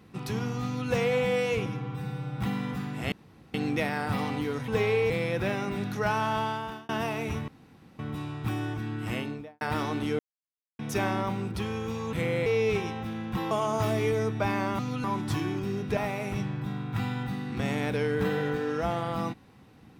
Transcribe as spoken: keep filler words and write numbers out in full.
Too late. Hang down your head and cry. Hang down your time to hate. Fire bound on today. Matter on